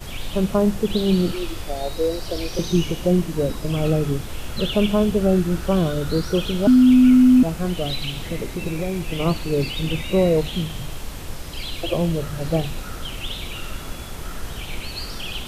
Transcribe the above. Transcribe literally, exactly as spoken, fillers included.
Sometimes sitting in the easy chair, doing some of the piece of dainty work for my lady, or sometimes arranging flowers or sort of their handwriting so that she could arrange them afterwards and destroy or keep, and onward to her death.